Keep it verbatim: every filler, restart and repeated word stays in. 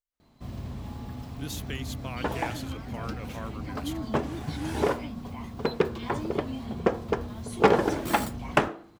This Space podcast is a part of Harbor Ministry.